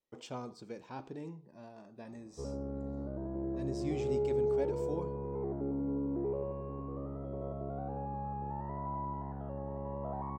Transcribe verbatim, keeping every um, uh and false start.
chance of it happening uh, than is than is usually given credit for.